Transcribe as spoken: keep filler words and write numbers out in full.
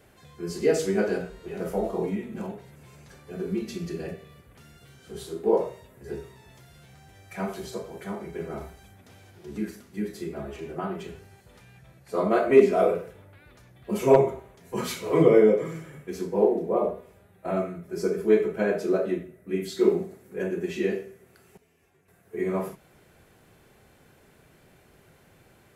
And they said, yes, we had a we had a phone call, you didn't know. We had a meeting today. So I said, what? He said, County, Stockport County, been around. The youth youth team manager and the manager. So I immediately I went, what's wrong? What's wrong? They said, oh wow. Um, they said, if we're prepared to let you leave school at the end of this year, we're going to offer